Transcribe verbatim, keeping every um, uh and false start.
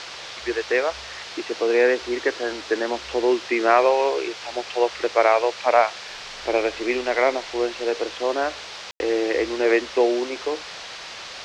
de Tebas, y se podría decir que tenemos todo ultimado y estamos todos preparados para, para recibir una gran afluencia de personas eh, en un evento único